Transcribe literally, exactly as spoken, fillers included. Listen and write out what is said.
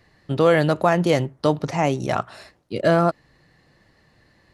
很多人的观点都不太一样。